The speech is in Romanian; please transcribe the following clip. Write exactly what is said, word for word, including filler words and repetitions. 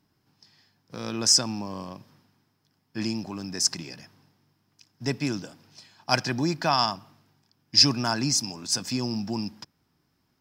Lăsăm linkul în descriere. De pildă, ar trebui ca jurnalismul să fie un bun